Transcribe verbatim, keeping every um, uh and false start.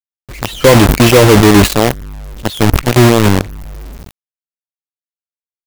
L'histoire de plusieurs adolescents qui sont plus ou moins